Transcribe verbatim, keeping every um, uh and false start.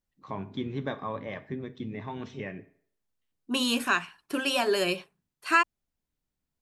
ของกินที่แบบเอาแอบขึ้นมากินในห้องเรียนมีค่ะทุเรียนเลย